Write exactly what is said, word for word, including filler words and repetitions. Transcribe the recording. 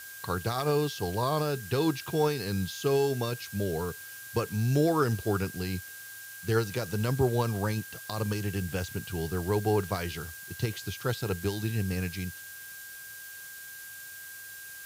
Cardano, Solana, Dogecoin, and so much more. But more importantly, they've got the number one ranked automated investment tool, their Robo-Advisor. It takes the stress out of building and managing